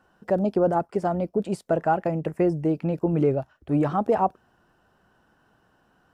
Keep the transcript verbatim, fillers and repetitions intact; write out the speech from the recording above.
करने के बाद आपके सामने कुछ इस प्रकार का इंटरफेस देखने को मिलेगा। तो यहाँ पे आप